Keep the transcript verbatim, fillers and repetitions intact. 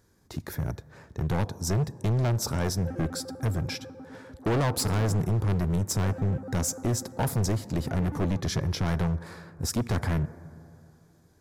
Teagpferd, denn dort sind Inlandsreisen höchst erwünscht. Urlaubsreisen in Pandemiezeiten, das ist offensichtlich eine politische Entscheidung. Es gibt da kein